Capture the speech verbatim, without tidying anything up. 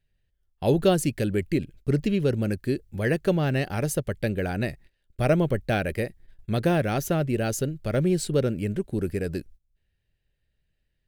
ஔகாசி கல்வெட்டில் பிருதிவிவர்மனுக்கு வழக்கமான அரச பட்டங்களான பரமபட்டாரக, மகாராசாதிராசன், பரமேசுவரன் என்று கூறுகிறது.